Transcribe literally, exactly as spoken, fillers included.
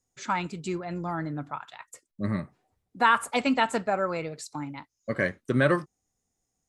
trying to do and learn in the project. Mm-hmm. That's, I think that's a better way to explain it. Okay. The meta